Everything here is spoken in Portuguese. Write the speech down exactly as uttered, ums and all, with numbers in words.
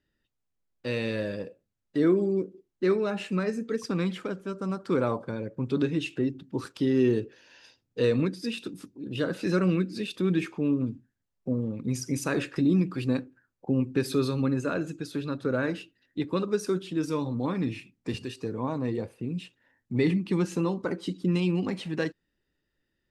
É, eu, eu acho mais impressionante o atleta natural, cara, com todo respeito, porque é, muitos estu- já fizeram muitos estudos com, com ens- ensaios clínicos, né, com pessoas hormonizadas e pessoas naturais, e quando você utiliza hormônios, testosterona e afins, mesmo que você não pratique nenhuma atividade